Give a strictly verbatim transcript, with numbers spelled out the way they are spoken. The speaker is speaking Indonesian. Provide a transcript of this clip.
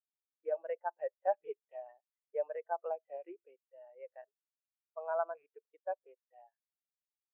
Yang mereka baca beda, yang mereka pelajari beda, ya kan? Pengalaman hidup kita beda.